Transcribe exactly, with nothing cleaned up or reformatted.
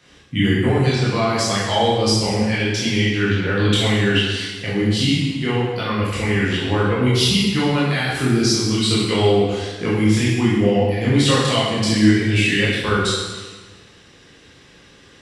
You ignore his advice, like all of us boneheaded teenagers in early twenty years, and we keep going, I don't know if twenty years is a word, but we keep going after this elusive goal that we think we want, and then we start talking to industry experts,